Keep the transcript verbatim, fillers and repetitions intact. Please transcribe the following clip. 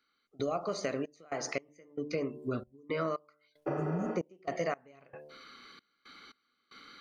Doako zerbitzua eskaintzen duten webguneok internetetik atera behar